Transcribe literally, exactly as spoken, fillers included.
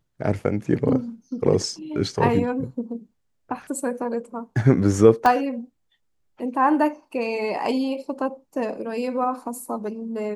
عارفة انت اللي هو خلاص قشطة مفيش. ايوه، تحت سيطرتها. بالظبط. طيب، انت عندك آه، اي خطط قريبة خاصة